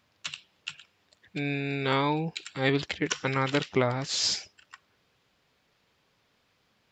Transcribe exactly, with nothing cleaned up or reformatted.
Now I will create another class.